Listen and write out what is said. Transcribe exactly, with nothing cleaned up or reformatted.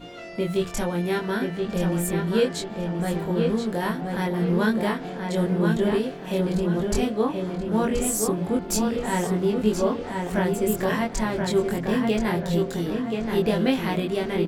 ni Victor Wanyama, Dennis Oliech, Michael Lunga, Alan Wanga, John Wanduri, Henry Motego, Morris Sunguti, Alan Vigo, Francis Kahata, Joe Kadenge na Kiki. Ida mehareria na